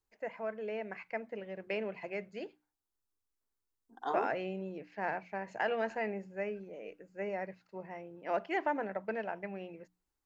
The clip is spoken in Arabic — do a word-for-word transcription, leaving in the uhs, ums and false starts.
حوار اللي هي محكمة الغربان والحاجات دي. ف اه. يعني ف... فاسأله مثلا ازاي ازاي عرفتوها، يعني هو اكيد فاهمة ان ربنا اللي علمه يعني، بس